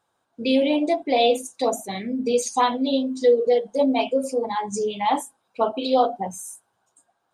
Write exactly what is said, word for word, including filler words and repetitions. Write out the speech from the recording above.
During the Pleistocene, this family included the megafauna genus "Propiliopus".